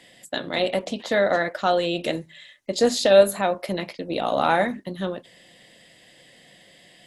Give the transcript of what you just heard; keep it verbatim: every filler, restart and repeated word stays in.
them, right? A teacher or a colleague. And it just shows how connected we all are and how much